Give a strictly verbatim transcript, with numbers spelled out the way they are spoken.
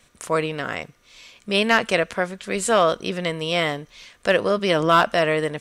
forty-nine. May not get a perfect result even in the end, but it will be a lot better than if